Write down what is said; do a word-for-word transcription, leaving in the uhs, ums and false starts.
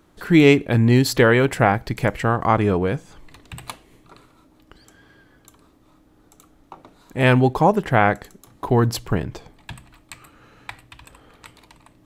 Create a new stereo track to capture our audio with. And we'll call the track Chords Print.